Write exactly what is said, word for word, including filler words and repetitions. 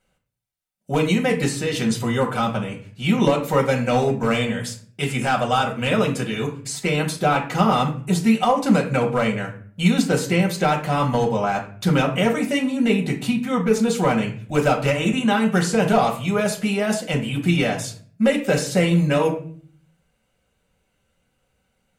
When you make decisions for your company, you look for the no-brainers. If you have a lot of mailing to do, Stamps dot com is the ultimate no-brainer. Use the Stamps dot com mobile app to mail everything you need to keep your business running with up to eighty-nine percent off U S P S and U P S. Make the same no